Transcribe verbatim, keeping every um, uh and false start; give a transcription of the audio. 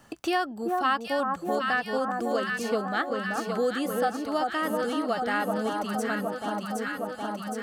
दैत्य गुफाको ढोकाको दुवै छेउमा बोधिसत्वका दुईवटा मूर्ति छन्।